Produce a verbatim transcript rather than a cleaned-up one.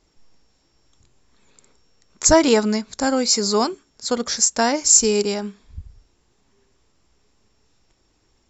царевны второй сезон сорок шестая серия